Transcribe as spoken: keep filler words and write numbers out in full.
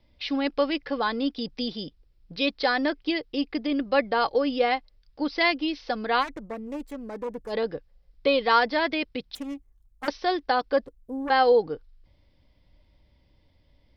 भिक्षुएं भविक्खवाणी कीती ही जे चाणक्य इक दिन बड्डा होइयै कुसै गी सम्राट बनने च मदद करग ते राजा दे पिच्छें असल ताकत उ'ऐ होग।